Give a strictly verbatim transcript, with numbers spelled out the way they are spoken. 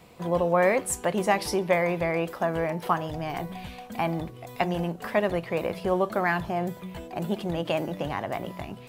Little words, but he's actually very, very clever and funny man. And I mean, incredibly creative. He'll look around him and he can make anything out of anything.